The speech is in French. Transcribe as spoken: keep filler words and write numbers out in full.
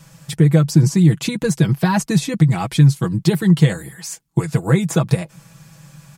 Pick ups and see your cheapest and fastest shipping options from different carriers with rates up to